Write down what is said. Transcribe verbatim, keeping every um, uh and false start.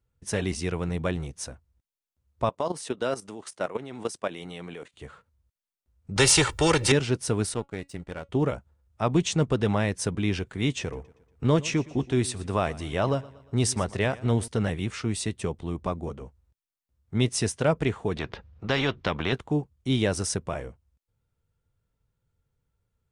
специализированной больнице. Попал сюда с двухсторонним воспалением легких. До сих пор держится высокая температура, обычно поднимается ближе к вечеру, ночью кутаюсь в два одеяла, несмотря на установившуюся теплую погоду. Медсестра приходит, дает таблетку, и я засыпаю.